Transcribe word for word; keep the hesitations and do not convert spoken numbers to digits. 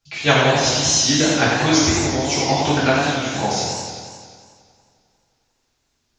particulièrement difficile à cause des conventions orthographiques du français.